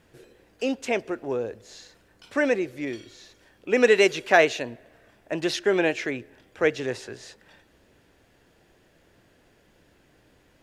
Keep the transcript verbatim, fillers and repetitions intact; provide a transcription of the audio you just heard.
intemperate words, primitive views, limited education, and discriminatory prejudices.